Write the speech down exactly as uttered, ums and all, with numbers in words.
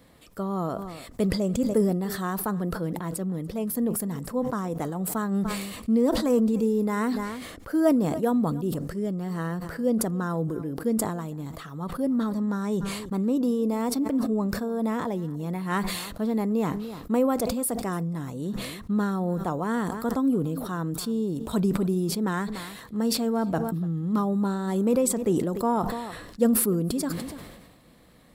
ก็เป็นเพลงที่เตือนนะคะฟังเพลินๆอาจจะเหมือนเพลงสนุกสนานทั่วไปแต่ลองฟังเนื้อเพลงดีๆนะเพื่อนเนี่ยย่อมหวังดีกับเพื่อนนะคะเพื่อนจะเมาหรือเพื่อนจะอะไรเนี่ยถามว่าเพื่อนเมาทำไมมันไม่ดีนะฉันเป็นห่วงเธอนะอะไรอย่างเงี้ยนะคะเพราะฉะนั้นเนี่ยไม่ว่าจะเทศกาลไหนเมาแต่ว่าก็ต้องอยู่ในความที่พอดีพอดีใช่ไหมไม่ใช่ว่าแบบเมาไม้ไม่ได้สติแล้วก็ยังฝืนที่จะ